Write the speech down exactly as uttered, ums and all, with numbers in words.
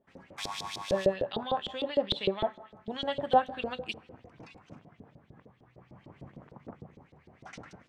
Ee, ama şöyle de bir şey var. Bunu ne kadar kırmak